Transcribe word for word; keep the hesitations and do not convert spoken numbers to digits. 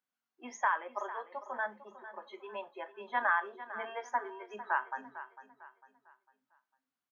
Il sale è prodotto con antichi procedimenti artigianali nelle salette di Trapani.